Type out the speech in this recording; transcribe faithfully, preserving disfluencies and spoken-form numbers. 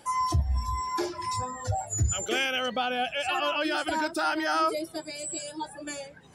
I'm glad everybody. Oh, y'all having a good time, y'all?